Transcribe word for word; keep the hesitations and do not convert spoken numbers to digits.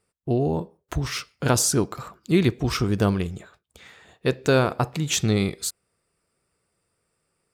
о пуш-рассылках или пуш-уведомлениях. Это отличный